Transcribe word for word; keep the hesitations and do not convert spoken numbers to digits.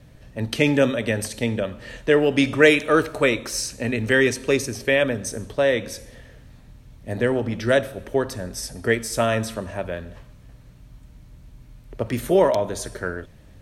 and kingdom against kingdom. There will be great earthquakes and in various places famines and plagues. And there will be dreadful portents and great signs from heaven. But before all this occurs,